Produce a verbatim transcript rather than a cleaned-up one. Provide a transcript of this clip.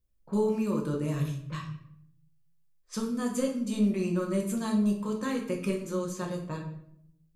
光明度でありたい。そんな全人類の熱願に応えて建造された